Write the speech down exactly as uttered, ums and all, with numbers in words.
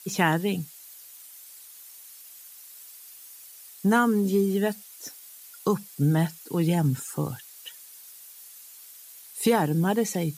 kärring. Namngivet, uppmätt och jämfört. Fjärmade sig